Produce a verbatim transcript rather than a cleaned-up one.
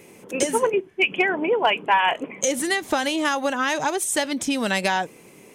Someone needs to take care of me like that. Isn't it funny how when I, I was seventeen when I got